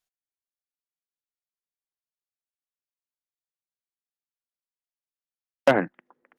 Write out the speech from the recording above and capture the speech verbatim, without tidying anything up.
سهل.